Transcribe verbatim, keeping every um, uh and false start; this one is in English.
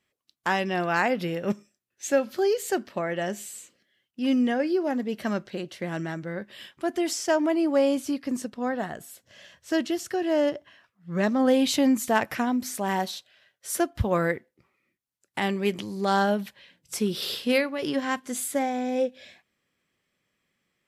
I know I do. So please support us. You know you want to become a Patreon member, but there's so many ways you can support us. So just go to remelations.com slash support, and we'd love to hear what you have to say.